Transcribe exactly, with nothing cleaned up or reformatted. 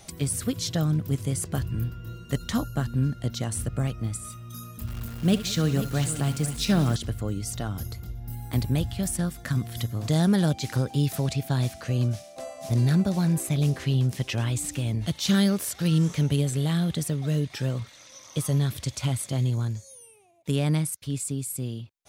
is switched on with this button. The top button adjusts the brightness. Make sure your breast light is charged before you start. And make yourself comfortable. Dermalogical E forty-five cream, the number one selling cream for dry skin. A child's scream can be as loud as a road drill. It's enough to test anyone. The N S P C C.